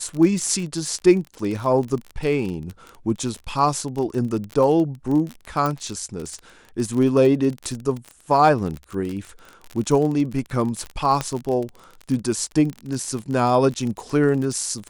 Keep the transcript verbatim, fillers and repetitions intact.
we see distinctly how the pain, which is possible in the dull brute consciousness, is related to the violent grief, which only becomes possible through distinctness of knowledge and clearness of